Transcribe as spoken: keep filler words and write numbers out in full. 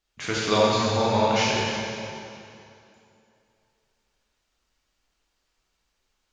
Interest loans and home ownership.